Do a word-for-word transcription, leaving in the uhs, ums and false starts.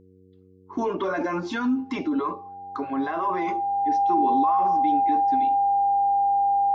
Junto a la canción título, como lado B, estuvo Love's Been Good to Me.